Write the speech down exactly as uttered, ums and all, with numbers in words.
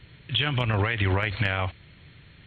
Jump on a radio right now.